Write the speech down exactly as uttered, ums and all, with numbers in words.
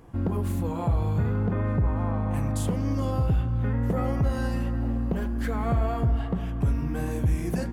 will fall, and tomorrow may not come, but maybe the